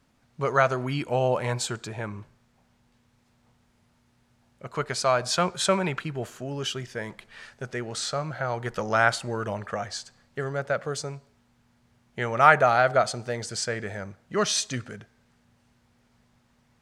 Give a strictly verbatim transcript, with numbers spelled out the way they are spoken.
but rather we all answer to him. A quick aside, so, so many people foolishly think that they will somehow get the last word on Christ. You ever met that person? You know, when I die, I've got some things to say to him. You're stupid.